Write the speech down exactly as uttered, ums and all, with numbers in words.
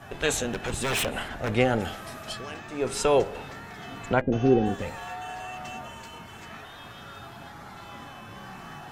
Get this into position. Again, plenty of soap. It's not going to hurt anything.